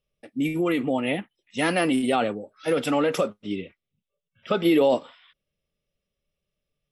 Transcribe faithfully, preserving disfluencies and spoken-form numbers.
နီးကိုတွေမှော်နေရန်နဲ့နေရတယ်ပေါ့အဲ့တော့ကျွန်တော်လည်းထွက်ပြေးတယ်ထွက်ပြေးတော့